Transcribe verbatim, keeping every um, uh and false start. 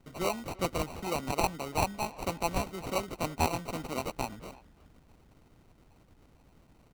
Gent que creixien a banda i banda, centenars d'ocells cantaren sense descans.